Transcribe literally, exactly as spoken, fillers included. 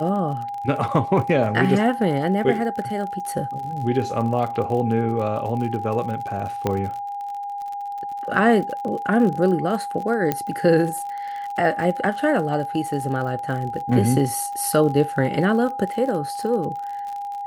Oh. No, yeah. We I just, haven't. I never we, had a potato pizza. We just unlocked a whole new, uh, whole new development path for you. I I'm really lost for words because I, I've I've tried a lot of pizzas in my lifetime, but this Mm-hmm. is so different, and I love potatoes too.